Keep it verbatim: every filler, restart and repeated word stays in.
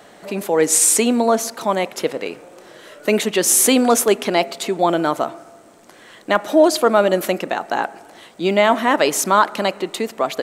Looking for is seamless connectivity. Things should just seamlessly connect to one another. Now pause for a moment and think about that. You now have a smart connected toothbrush that